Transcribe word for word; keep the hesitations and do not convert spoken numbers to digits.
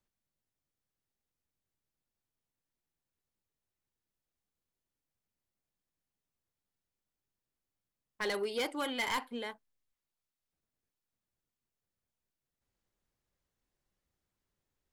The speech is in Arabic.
حلويات ولا أكلة؟